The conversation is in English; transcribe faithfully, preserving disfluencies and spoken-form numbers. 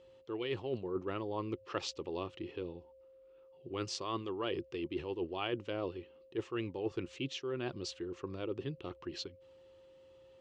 Their way homeward ran along the crest of a lofty hill, whence on the right they beheld a wide valley, differing both in feature and atmosphere from that of the Hintock precinct.